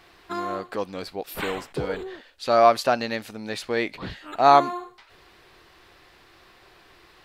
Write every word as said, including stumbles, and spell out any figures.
Oh, God knows what Phil's doing. So I'm standing in for them this week. Um,